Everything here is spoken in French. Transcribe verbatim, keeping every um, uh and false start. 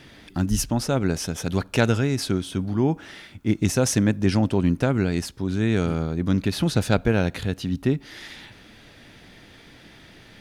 indispensable, ça, ça doit cadrer ce, ce boulot, et, et ça c'est mettre des gens autour d'une table et se poser euh, des bonnes questions, ça fait appel à la créativité.